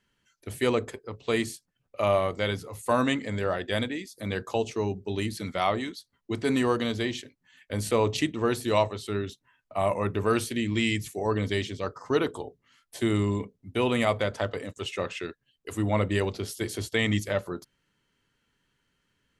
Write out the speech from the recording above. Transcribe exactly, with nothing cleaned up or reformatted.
to feel a, a place uh, that is affirming in their identities and their cultural beliefs and values within the organization. And so chief diversity officers uh, or diversity leads for organizations are critical to building out that type of infrastructure if we want to be able to sustain these efforts.